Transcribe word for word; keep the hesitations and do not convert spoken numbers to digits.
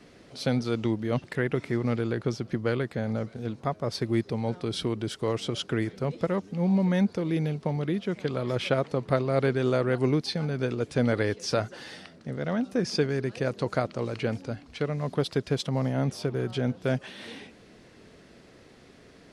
Senza dubbio, credo che una delle cose più belle è che il Papa ha seguito molto il suo discorso scritto, però un momento lì nel pomeriggio che l'ha lasciato parlare della rivoluzione della tenerezza e veramente si vede che ha toccato la gente. C'erano queste testimonianze di gente